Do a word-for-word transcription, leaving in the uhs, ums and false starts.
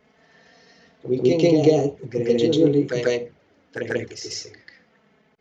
we can get gradually by practicing.